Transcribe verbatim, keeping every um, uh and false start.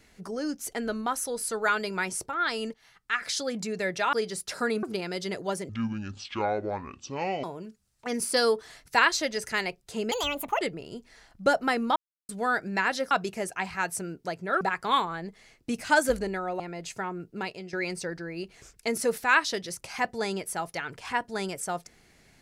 glutes and the muscles surrounding my spine actually do their job, just turning damage, and it wasn't doing its job on its own. And so fascia just kind of came in there and supported me, but my muscles weren't magical because I had some like nerve back on because of the neural damage from my injury and surgery. And so fascia just kept laying itself down, kept laying itself down.